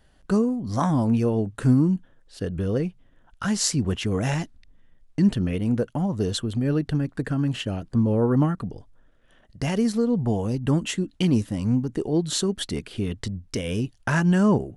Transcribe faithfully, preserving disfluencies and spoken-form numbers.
"Go long, you old coon," said Billy. "I see what you're at," intimating that all this was merely to make the coming shot the more remarkable. "Daddy's little boy don't shoot anything but the old soap stick here to-day, I know."